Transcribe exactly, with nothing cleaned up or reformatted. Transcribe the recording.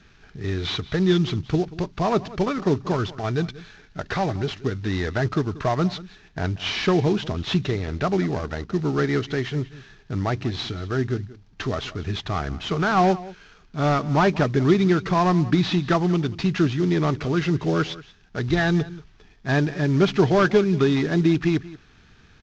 his opinions and pol polit political correspondent, a columnist with the uh, Vancouver Province, and show host on C K N W, our Vancouver radio station. And Mike is uh, very good to us with his time. So now, uh, Mike, I've been reading your column, B C Government and Teachers Union on Collision Course, again, and, and Mister Horgan, the N D P